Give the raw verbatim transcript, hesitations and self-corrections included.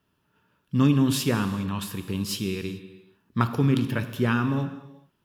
Noi non siamo i nostri pensieri, ma come li trattiamo